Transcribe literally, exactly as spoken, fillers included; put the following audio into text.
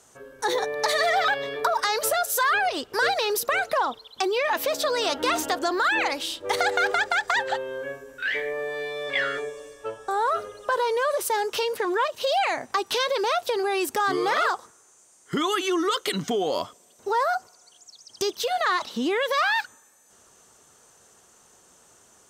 Oh, I'm so sorry. My name's Sparkle, and you're officially a guest of the marsh. Oh, but I know the sound came from right here. I can't imagine where he's gone huh? now. Who are you looking for? Well, did you not hear that?